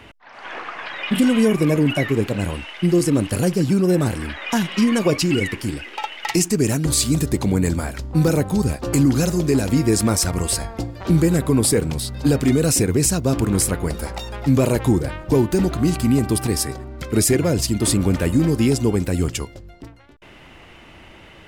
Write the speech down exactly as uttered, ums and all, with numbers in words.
Yo le voy a ordenar un taco de camarón, dos de mantarraya y uno de marlin. Ah, y un aguachile al tequila. Este verano siéntete como en el mar. Barracuda, el lugar donde la vida es más sabrosa. Ven a conocernos. La primera cerveza va por nuestra cuenta. Barracuda, Cuauhtémoc mil quinientos trece. Reserva al ciento cincuenta y uno, diez noventa y ocho.